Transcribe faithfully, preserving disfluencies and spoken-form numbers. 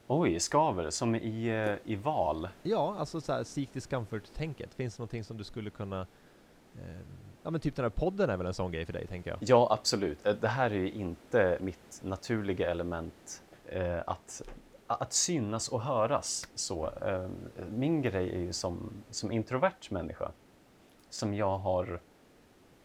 Oj, skaver, som i, i val. Ja, alltså så här, seek discomfort-tänket. Finns det någonting som du skulle kunna... Eh, ja, men typ den här podden är väl en sån grej för dig, tänker jag. Ja, absolut. Det här är ju inte mitt naturliga element eh, att, att synas och höras. Så, eh, min grej är ju som, som introvert människa. Som jag har